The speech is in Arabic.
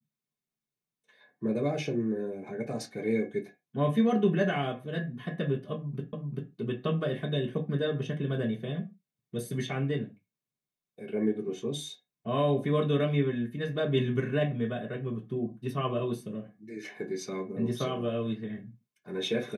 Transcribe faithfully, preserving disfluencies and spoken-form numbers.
ما ده بقى عشان حاجات عسكرية وكده. ما هو في برضه بلاد ع... بلاد حتى بتطبق بتطبق بتطبق الحاجه الحكم ده بشكل مدني، فاهم؟ بس مش عندنا. الرمي بالرصاص. اه، وفي برضه رمي بال... في ناس بقى بال... بالرجم بقى، الرجم بالطوب، دي صعبه قوي الصراحه. دي دي صعبة دي أوي صعبه بصراحة. قوي يعني. أنا شايف